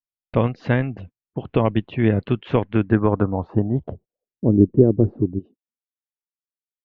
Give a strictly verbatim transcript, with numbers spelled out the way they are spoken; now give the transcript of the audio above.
Townshend, pourtant habitué à toutes sortes de débordements scéniques, en était abasourdi.